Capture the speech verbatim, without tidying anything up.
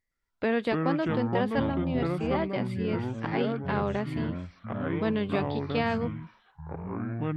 Pero ya Pero cuando ya tú entras a cuando la tú entras a universidad, la ya sí es ahí, universidad, ya ahora sí sí. es ahí, Bueno, yo aquí qué ahora hago. sí. Bueno,